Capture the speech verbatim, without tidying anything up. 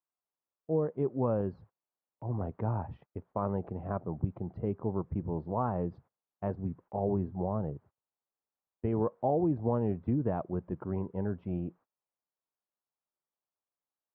or it was, oh my gosh, it finally can happen. We can take over people's lives as we've always wanted. They were always wanting to do that with the green energy